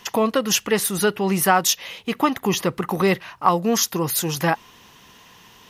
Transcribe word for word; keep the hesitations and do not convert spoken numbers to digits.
Conta dos preços atualizados e quanto custa percorrer alguns troços da